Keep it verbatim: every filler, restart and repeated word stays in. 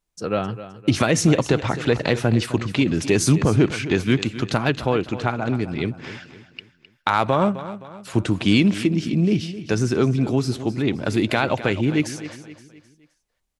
Oder? Ich weiß nicht, ob der Park vielleicht einfach nicht fotogen ist. Der ist super hübsch, der ist wirklich total toll, total angenehm. Aber fotogen finde ich ihn nicht. Das ist irgendwie ein großes Problem. Also egal, auch bei Helix,